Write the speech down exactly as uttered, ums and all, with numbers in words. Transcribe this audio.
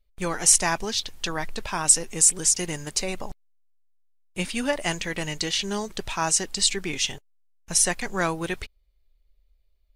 Your established direct deposit is listed in the table. If you had entered an additional deposit distribution, a second row would appear.